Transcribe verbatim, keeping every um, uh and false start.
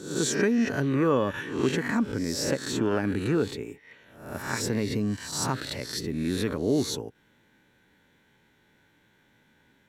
a strange allure which accompanies sexual ambiguity, a fascinating subtext in music of all sorts.